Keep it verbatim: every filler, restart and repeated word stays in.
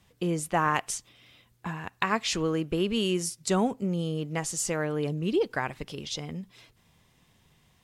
is that uh, actually babies don't need necessarily immediate gratification.